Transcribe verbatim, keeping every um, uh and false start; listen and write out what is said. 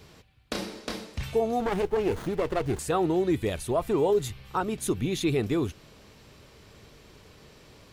Com uma reconhecida tradição no universo off-road, a Mitsubishi rendeu